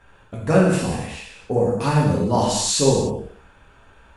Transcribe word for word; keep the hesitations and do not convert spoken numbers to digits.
a gunflash, or I'm a lost soul.